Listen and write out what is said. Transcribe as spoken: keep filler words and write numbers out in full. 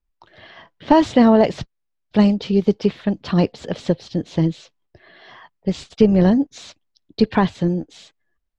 Firstly, I will explain to you the different types of substances. There's stimulants, depressants,